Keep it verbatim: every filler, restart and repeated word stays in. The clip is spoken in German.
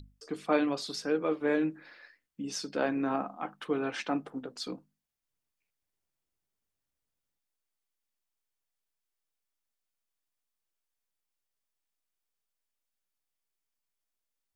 gefallen, was du selber wählen. Wie ist so dein äh, aktueller Standpunkt dazu?